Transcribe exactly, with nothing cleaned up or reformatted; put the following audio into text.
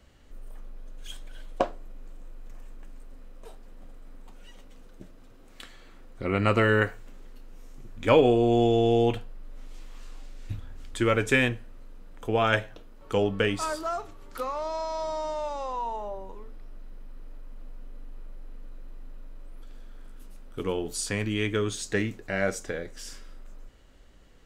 Got another gold. Two out of ten. Kawhi, gold base. I love gold. Good old San Diego State Aztecs.